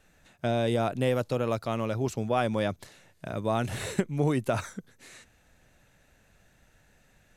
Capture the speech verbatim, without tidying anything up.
Ja ne eivät todellakaan ole Husun vaimoja, vaan muita.